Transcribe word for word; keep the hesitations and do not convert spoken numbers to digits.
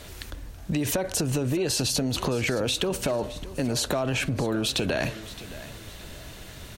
The effects of the Via System's closure are still felt in the Scottish borders today.